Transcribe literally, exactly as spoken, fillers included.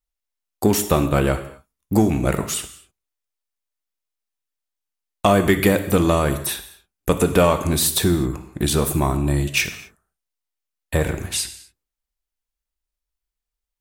Kustantaja Gummerus. I beget the light, but the darkness too is of my nature. Hermes.